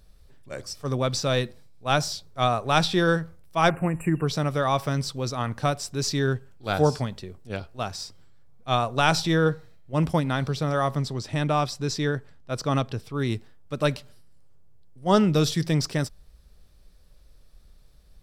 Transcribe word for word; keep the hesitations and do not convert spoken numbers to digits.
Flex. For the website. Last uh, last year, five point two percent of their offense was on cuts. This year, Less. four point two. Yeah. Less. Uh, last year, one point nine percent of their offense was handoffs. This year, that's gone up to three. But like, one, those two things cancel.